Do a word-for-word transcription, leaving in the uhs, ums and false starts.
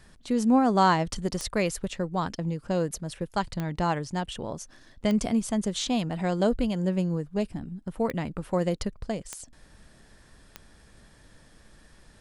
She was more alive to the disgrace which her want of new clothes must reflect on her daughter's nuptials than to any sense of shame at her eloping and living with Wickham a fortnight before they took place.